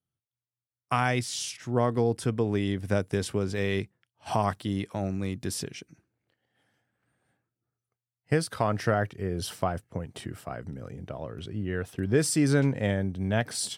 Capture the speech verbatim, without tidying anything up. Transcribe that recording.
I struggle to believe that this was a hockey-only decision. His contract is five point two five million dollars a year through this season, and next